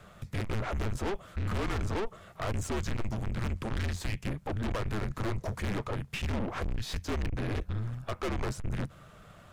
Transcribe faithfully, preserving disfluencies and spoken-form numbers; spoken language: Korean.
변경 하면서 그러면서 안 써지는 부분들은 돌릴 수 있게 법률 만드는 그런 국회 역할이 필요한 시점인데 아까도 말씀드린